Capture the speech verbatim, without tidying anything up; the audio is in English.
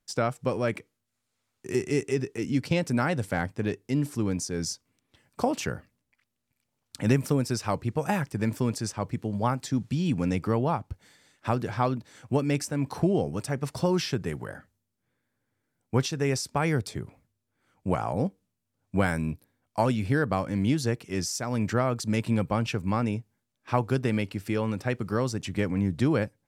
stuff, but like it, it, it you can't deny the fact that it influences culture. It influences how people act. It influences how people want to be when they grow up. How how what makes them cool? What type of clothes should they wear? What should they aspire to? Well, when all you hear about in music is selling drugs, making a bunch of money, how good they make you feel, and the type of girls that you get when you do it,